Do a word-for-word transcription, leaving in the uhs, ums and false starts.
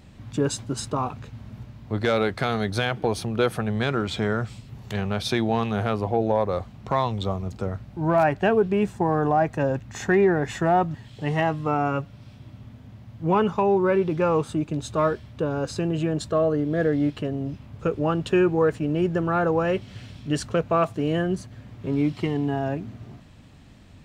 just the stock. We've got a kind of example of some different emitters here, and I see one that has a whole lot of prongs on it there. Right, that would be for like a tree or a shrub. They have uh, one hole ready to go, so you can start, uh, as soon as you install the emitter, you can put one tube, or if you need them right away, just clip off the ends, and you can uh,